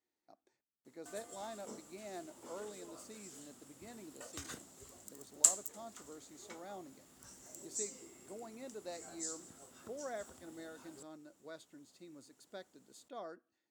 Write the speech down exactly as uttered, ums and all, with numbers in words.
Because that lineup began early in the season, at the beginning of the season. There was a lot of controversy surrounding it. You see, going into that year, four African Americans on Western's team was expected to start,